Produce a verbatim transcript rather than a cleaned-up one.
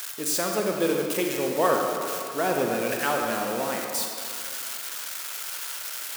It sounds like a bit of occasional barter, rather than an out-and-out alliance.